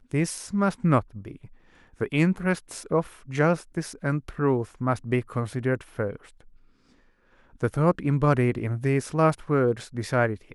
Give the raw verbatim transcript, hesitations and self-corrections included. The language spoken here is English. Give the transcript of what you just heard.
This must not be. The interests of justice and truth must be considered first. The thought embodied in these last words decided him.